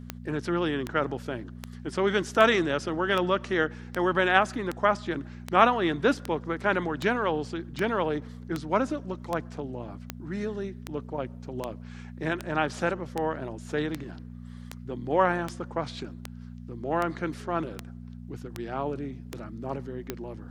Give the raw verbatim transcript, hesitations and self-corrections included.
And it's really an incredible thing. And so we've been studying this, and we're going to look here, and we've been asking the question, not only in this book, but kind of more general, generally, is what does it look like to love? Really look like to love? And, and I've said it before, and I'll say it again. The more I ask the question, the more I'm confronted with the reality that I'm not a very good lover.